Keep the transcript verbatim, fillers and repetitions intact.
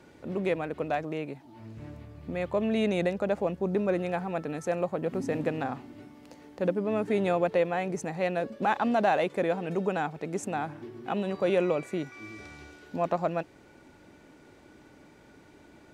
duggee Malicounda ak léegi mais comme lii nii dañ ko defoon pour dimbali ñi nga xamante ne seen loxo jotul seen gannaaw te depuis ba ma fii ñëw ba tey maa ngi gis ne xëy na ba am na daal ay kër yoo xam ne dugg naa fa te gis naa am na ñu ko yellool fii moo taxoon man